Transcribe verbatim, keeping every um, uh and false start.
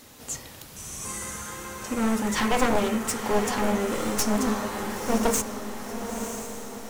제가 항상 자기 전에 듣고 자는 노래는 진짜 그래서